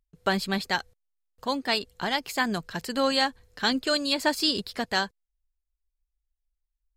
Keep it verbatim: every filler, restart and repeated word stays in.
出版しました。今回、荒木さんの活動や環境に優しい生き方、